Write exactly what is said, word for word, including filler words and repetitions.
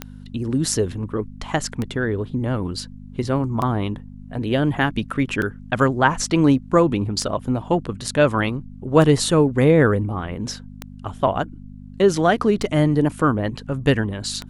elusive and grotesque material he knows, his own mind, and the unhappy creature everlastingly probing himself in the hope of discovering what is so rare in minds, a thought, is likely to end in a ferment of bitterness.